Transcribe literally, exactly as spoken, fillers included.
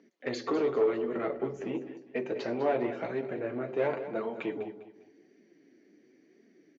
Ezkorriko gailurra utzi eta txangoari jarraipena ematea dagokigu.